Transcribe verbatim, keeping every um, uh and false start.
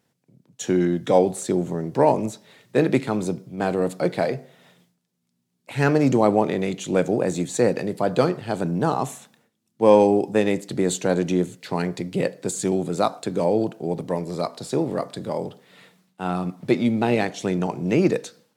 to gold, silver, and bronze, then it becomes a matter of, okay, how many do I want in each level, as you've said? And if I don't have enough, well, there needs to be a strategy of trying to get the silvers up to gold or the bronzes up to silver up to gold. Um, but you may actually not need it